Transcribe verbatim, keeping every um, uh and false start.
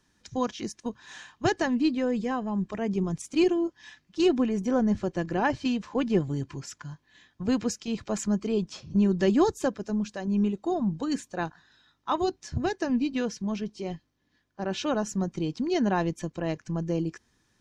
творчеству. В этом видео я вам продемонстрирую, какие были сделаны фотографии в ходе выпуска. В выпуске их посмотреть не удается, потому что они мельком, быстро. А вот в этом видео сможете хорошо рассмотреть. Мне нравится проект Модель Икс.